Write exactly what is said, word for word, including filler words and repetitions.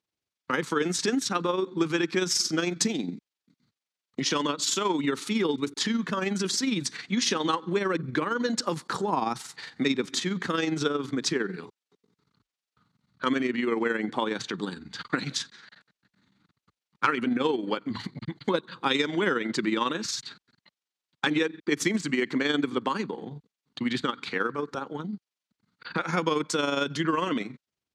Right? For instance, how about Leviticus nineteen? You shall not sow your field with two kinds of seeds. You shall not wear a garment of cloth made of two kinds of material. How many of you are wearing polyester blend, right? I don't even know what, what I am wearing, to be honest. And yet, it seems to be a command of the Bible. Do we just not care about that one? How about uh, Deuteronomy